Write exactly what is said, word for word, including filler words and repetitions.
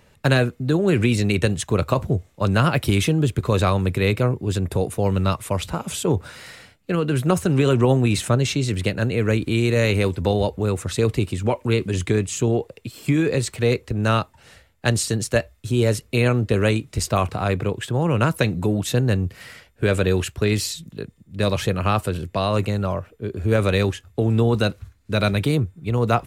And uh, the only reason he didn't score a couple on that occasion was because Alan McGregor was in top form in that first half. So, you know, there was nothing really wrong with his finishes. He was getting into the right area, he held the ball up well for Celtic, his work rate was good. So Hugh is correct in that instance that he has earned the right to start at Ibrox tomorrow. And I think Goldson and whoever else plays the other centre half, is Balogun or whoever else, will know that they're in a game. You know, that